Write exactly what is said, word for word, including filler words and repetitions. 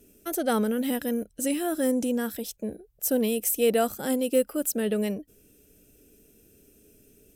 Werte Damen und Herren, Sie hören die Nachrichten. Zunächst jedoch einige Kurzmeldungen.